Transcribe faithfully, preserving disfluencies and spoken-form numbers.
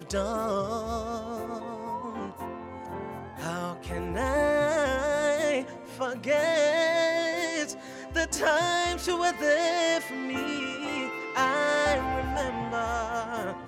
dawn. How can I forget the times you were there for me? I remember